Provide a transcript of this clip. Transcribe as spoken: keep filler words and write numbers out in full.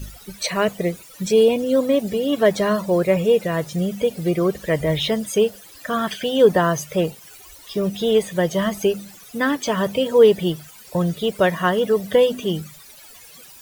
छात्र जे N you में बेवजह हो रहे राजनीतिक विरोध प्रदर्शन से काफी उदास थे, क्योंकि इस वजह से ना चाहते हुए भी उनकी पढ़ाई रुक गई थी।